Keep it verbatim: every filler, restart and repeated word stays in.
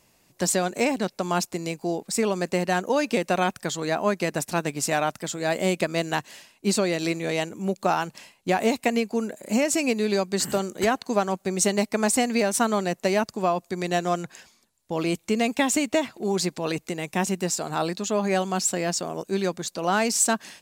Että se on ehdottomasti, niin kuin, silloin me tehdään oikeita ratkaisuja, oikeita strategisia ratkaisuja, eikä mennä isojen linjojen mukaan. Ja ehkä niin kuin Helsingin yliopiston jatkuvan oppimisen, ehkä mä sen vielä sanon, että jatkuva oppiminen on poliittinen käsite, uusi poliittinen käsite, se on hallitusohjelmassa ja se on yliopistolaissa